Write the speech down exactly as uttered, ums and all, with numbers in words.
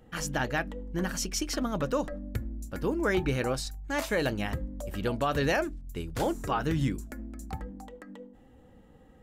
ahas dagat na nakasiksik sa mga bato. But don't worry, biheros, natural lang yan. If you don't bother them, they won't bother you.